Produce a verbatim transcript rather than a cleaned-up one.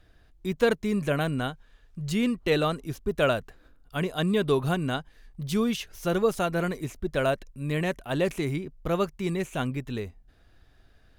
इतर तीन जणांना जीन टेलॉन इस्पितळात आणि अन्य दोघांना ज्युईश सर्वसाधारण इस्पितळात नेण्यात आल्याचेही प्रवक्तीने सांगितले.